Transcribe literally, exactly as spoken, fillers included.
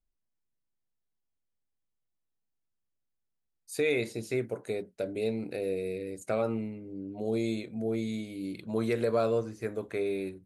Sí, sí, sí, porque también eh, estaban muy, muy, muy elevados diciendo que